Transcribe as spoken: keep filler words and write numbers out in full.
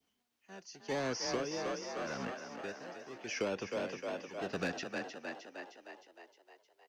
هرچی که از سایه سرمه بهتر که شوهر تو فرد فرد دو تا بچه بچه بچه بچه بچه بچه